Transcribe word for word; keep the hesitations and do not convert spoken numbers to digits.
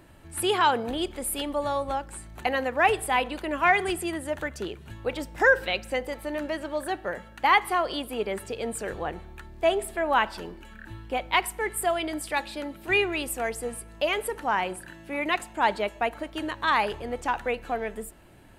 See how neat the seam below looks? And on the right side, you can hardly see the zipper teeth, which is perfect since it's an invisible zipper. That's how easy it is to insert one. Thanks for watching. Get expert sewing instruction, free resources, and supplies for your next project by clicking the I in the top right corner of this